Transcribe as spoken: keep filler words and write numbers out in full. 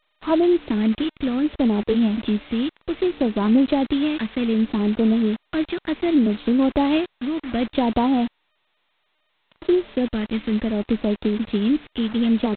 हम इंसान के क्लोन्स बनाते हैं जिससे उसे सजा मिल जाती है, असल इंसान को नहीं, और जो असल मुजरिम होता है वो बच जाता है। ये सब बातें सुनकर ऑफिसर के जेम्स एटीएम जाता